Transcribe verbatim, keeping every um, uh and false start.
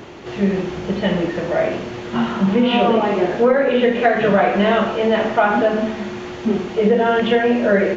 through the ten weeks of writing. Visually. Oh, where is your character right now in that process? Is it on a journey, or